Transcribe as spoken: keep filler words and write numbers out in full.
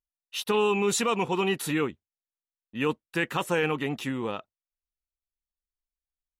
人を蝕むほどに強い。よって傘への言及は